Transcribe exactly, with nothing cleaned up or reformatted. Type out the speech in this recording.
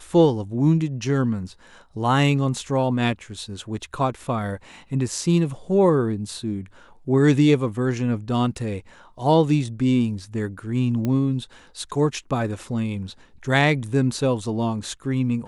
full of wounded Germans lying on straw mattresses which caught fire, and a scene of horror ensued, worthy of a version of Dante. All these beings, their green wounds scorched by the flames, dragged themselves along screaming